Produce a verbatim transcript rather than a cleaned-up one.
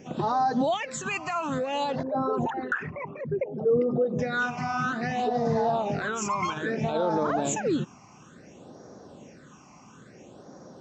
What's with the word? I don't know, man. I don't know, man. Answer me.